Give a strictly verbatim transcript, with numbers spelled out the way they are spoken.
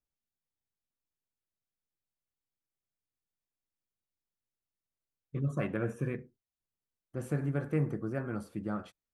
E lo sai, deve essere, deve essere divertente, così almeno sfidiamo,